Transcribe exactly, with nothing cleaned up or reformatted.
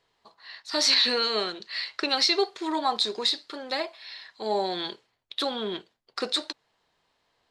사실은 그냥 십오 퍼센트만 주고 싶은데, 어, 좀 그쪽